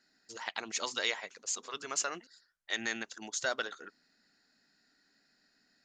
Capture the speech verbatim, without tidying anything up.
انا مش قصدي اي حاجه، بس افرضي مثلا ان ان في المستقبل